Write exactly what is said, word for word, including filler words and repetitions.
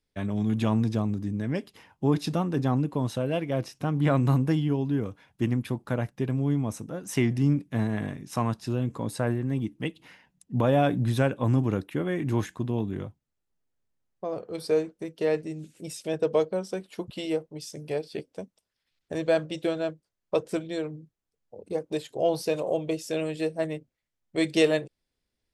Yani onu canlı canlı dinlemek. O açıdan da canlı konserler gerçekten bir yandan da iyi oluyor. Benim çok karakterime uymasa da sevdiğin e, sanatçıların konserlerine gitmek baya güzel anı bırakıyor ve coşkulu oluyor. Valla özellikle geldiğin isme de bakarsak çok iyi yapmışsın gerçekten. Hani ben bir dönem hatırlıyorum, yaklaşık on sene on beş sene önce hani böyle gelen